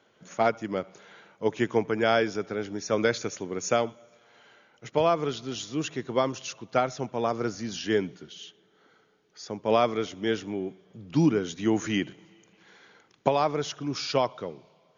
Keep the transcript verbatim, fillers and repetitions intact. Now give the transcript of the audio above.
Fátima, ou que acompanhais a transmissão desta celebração, as palavras de Jesus que acabamos de escutar são palavras exigentes, são palavras mesmo duras de ouvir, palavras que nos chocam,